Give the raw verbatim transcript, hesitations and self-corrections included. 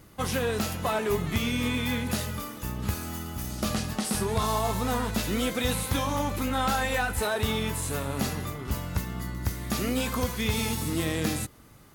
Может полюбить, словно неприступная царица, не купить нельзя.